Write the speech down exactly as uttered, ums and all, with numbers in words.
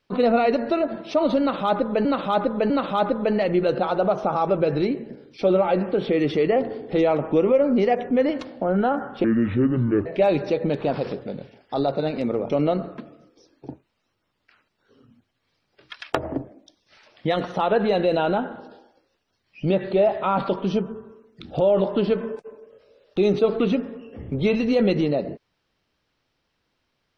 Nefer aydıptır. Şoň üçin Hatip ben Hatip ben Hatip ben Ebi Belta'da bas sahaba Bedri şolara aydıptır şeýle şeýle peýarlyk görberin nire gitmeli onunla şeýle şeýle Mekke'ye gidecek Mekke'ye fethetmeli. Allah Teala'nın emri var. Şondan Yan Sara diýen denana Mekke'ye açlyk düşüp, horluk düşüp, kynçylyk düşüp geldi diye Medine'de.